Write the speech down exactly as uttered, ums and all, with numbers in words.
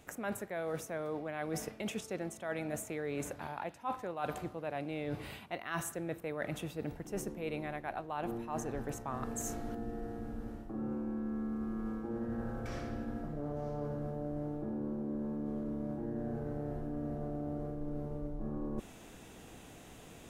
Six months ago or so, when I was interested in starting this series, uh, I talked to a lot of people that I knew and asked them if they were interested in participating, and I got a lot of positive response.